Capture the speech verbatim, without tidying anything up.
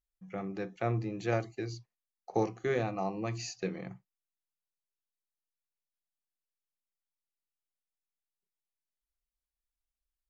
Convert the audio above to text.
Deprem deprem deyince herkes korkuyor, yani anmak istemiyor.